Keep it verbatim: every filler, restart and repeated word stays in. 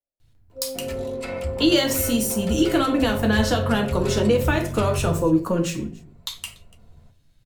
E F C C, the Economic and Financial Crime Commission, they fight corruption for we country.